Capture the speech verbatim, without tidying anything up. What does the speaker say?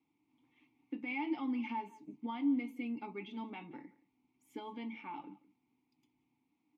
The band only has one missing original member, Sylvan Howd.